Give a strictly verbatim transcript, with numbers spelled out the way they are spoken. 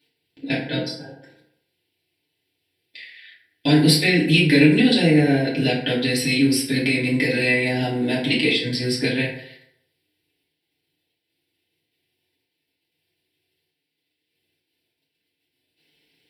Laptops का। और उस पे ये गर्म नहीं हो जाएगा लैपटॉप जैसे ही उस पे गेमिंग कर रहे हैं या हम एप्लीकेशंस यूज कर रहे हैं?